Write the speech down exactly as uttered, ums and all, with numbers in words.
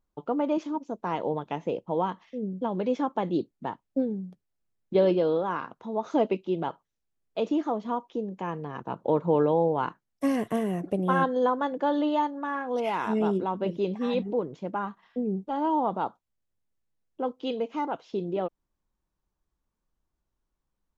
ก็ไม่ได้ชอบสไตล์โอมากาเสะเพราะว่าอืมเราไม่ได้ชอบปลาดิบแบบอืมเยอะๆอ่ะเพราะว่าเคยไปกินแบบไอ้ที่เขาชอบกินกันอ่ะแบบโอโทโร่อ่ะอ่าอ่าเป็นไงปันแล้วมันก็เลี่ยนมากเลยอ่ะใช่แบบเราไปเหมือนกินที่กันญี่ปุ่นใช่ป่ะอืมแล้วเราอะแบบเรากินไปแค่แบบชิ้นเดียว